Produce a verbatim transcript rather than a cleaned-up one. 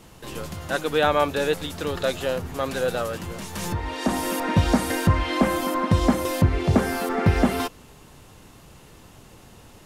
Jakoby já mám devět litrů, takže mám devět dávat.